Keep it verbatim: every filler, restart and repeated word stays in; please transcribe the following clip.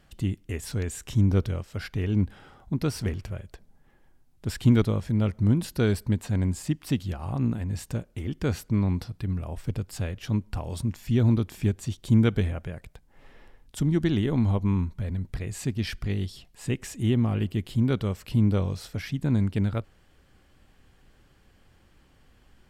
die S O S Kinderdörfer stellen und das weltweit. Das Kinderdorf in Altmünster ist mit seinen siebzig Jahren eines der ältesten und hat im Laufe der Zeit schon eintausendvierhundertvierzig Kinder beherbergt. Zum Jubiläum haben bei einem Pressegespräch sechs ehemalige Kinderdorfkinder aus verschiedenen Generationen